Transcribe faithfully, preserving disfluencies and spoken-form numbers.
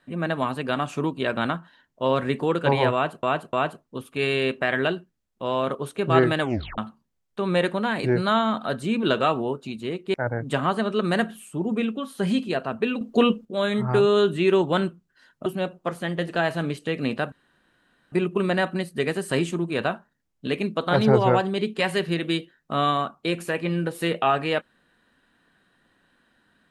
ये मैंने वहां से गाना शुरू किया, गाना और रिकॉर्ड करी ओहो। आवाज आवाज आवाज उसके पैरेलल, और उसके बाद जी। मैंने वो गाना। तो मेरे को ना जी। इतना अजीब लगा वो चीजें कि अरे। जहां से मतलब मैंने शुरू बिल्कुल सही किया था, बिल्कुल पॉइंट हाँ। जीरो वन उसमें परसेंटेज का ऐसा मिस्टेक नहीं था, बिल्कुल मैंने अपनी जगह से सही शुरू किया था। लेकिन पता नहीं अच्छा वो अच्छा। आवाज मेरी कैसे फिर भी अ, एक सेकंड से आगे